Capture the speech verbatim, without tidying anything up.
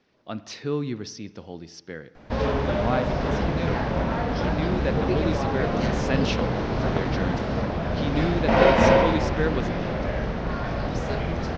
until you receive the Holy Spirit. Why? Because he knew. He knew that the Holy Spirit was essential for their journey. He knew that the Holy Spirit was